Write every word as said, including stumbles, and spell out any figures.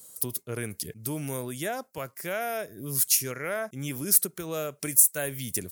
тут рынке. Думал я, пока вчера не выступила представитель